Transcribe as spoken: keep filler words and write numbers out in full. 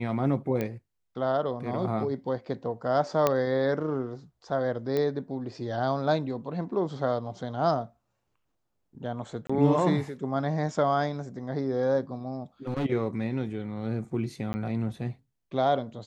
mi mamá no puede, Claro, pero ¿no? Y pu- ajá. y pues que toca saber, saber de, de publicidad online. Yo, por ejemplo, o sea, no sé nada. Ya no sé tú si, No, si tú manejas esa vaina, si tengas idea de cómo. no, yo menos, yo no de publicidad online, no sé. Claro, entonces